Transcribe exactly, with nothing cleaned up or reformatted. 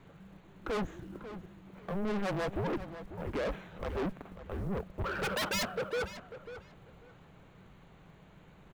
Because I'm going to have my voice, I guess, I hope, I don't know.